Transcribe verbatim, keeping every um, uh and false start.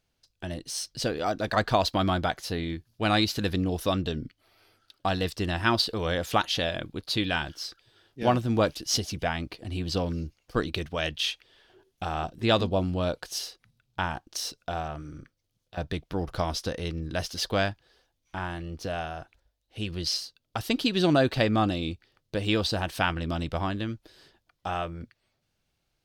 And it's so I, like I cast my mind back to when I used to live in North London. I lived in a house or a flat share with two lads. Yeah. One of them worked at Citibank and he was on pretty good wedge. Uh, the other one worked at um, a big broadcaster in Leicester Square, and uh, he was I think he was on okay money, but he also had family money behind him. Um,